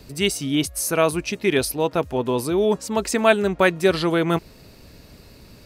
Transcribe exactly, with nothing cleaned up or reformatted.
Здесь есть сразу четыре слота под о зэ у с максимальным поддерживаемым